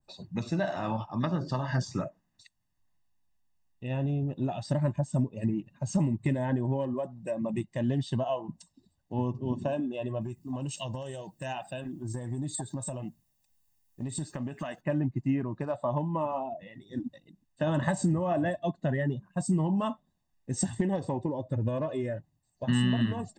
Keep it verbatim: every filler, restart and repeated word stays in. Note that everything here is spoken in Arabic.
بس لا هو عامة الصراحة حاسس لا. يعني لا الصراحه انا حاسسها م- يعني حاسسها ممكنه يعني، وهو الواد ما بيتكلمش بقى و... و- وفاهم يعني ما بي... ملوش قضايا وبتاع، فاهم؟ زي فينيسيوس مثلا. فينيسيوس كان بيطلع يتكلم كتير وكده، فهم يعني ال- فاهم؟ انا حاسس ان هو لا اكتر، يعني حاسس ان هم الصحفيين هيصوتوا له اكتر، ده رايي يعني. وحاسس برضه ان هو امم